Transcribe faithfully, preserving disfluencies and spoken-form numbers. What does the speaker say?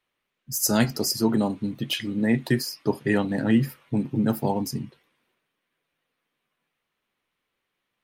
Es zeigt, dass die sogenannten Digital Natives doch eher naiv und unerfahren sind.